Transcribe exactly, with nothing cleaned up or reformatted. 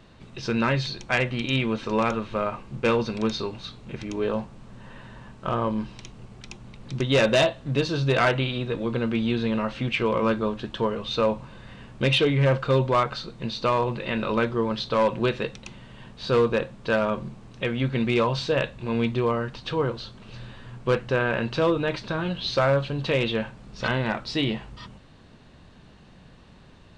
it's a nice I D E with a lot of uh, bells and whistles, if you will. Um, but yeah, that this is the I D E that we're going to be using in our future Allegro tutorials. So make sure you have CodeBlocks installed and Allegro installed with it, so that um, you can be all set when we do our tutorials. But uh, until the next time, Syophantasia signing out. See ya.